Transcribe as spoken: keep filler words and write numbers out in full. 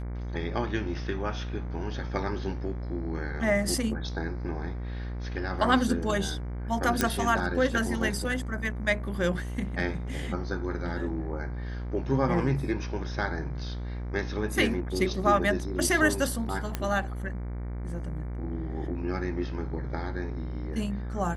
É, olha nisso, eu acho que, bom, já falámos um pouco, eh, um É, pouco sim. bastante, não é? Se calhar vamos, Falámos eh, depois. vamos Voltámos a falar agendar depois esta das conversa. eleições para ver como é que correu. É, é, vamos aguardar o. eh, Bom, É. provavelmente iremos conversar antes, mas Sim, relativamente a sim, este tema das provavelmente. Mas sempre este eleições, de assunto, estou a facto, falar referente. Exatamente. o, o melhor é mesmo aguardar e, eh, Sim, claro.